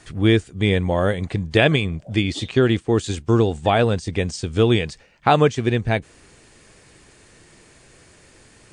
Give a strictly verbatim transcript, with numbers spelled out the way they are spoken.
with Myanmar and condemning the security forces' brutal violence against civilians. How much of an impact